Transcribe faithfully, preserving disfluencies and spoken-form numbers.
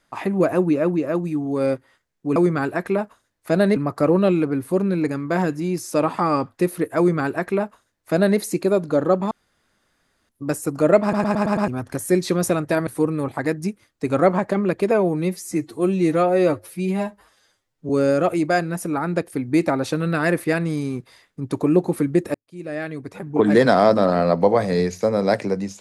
حلوه قوي قوي قوي و... وقوي مع الاكله. فانا نفسي المكرونه اللي بالفرن اللي جنبها دي الصراحه بتفرق قوي مع الاكله. فانا نفسي كده تجربها، بس تجربها ما تكسلش مثلا تعمل فرن والحاجات دي، تجربها كامله كده، ونفسي تقولي رايك فيها ورأي بقى الناس اللي عندك في البيت، علشان انا عارف يعني انتوا كلكم في البيت اكيله يعني وبتحبوا الاكل. كلنا اه انا أنا بابا هيستنى الاكله دي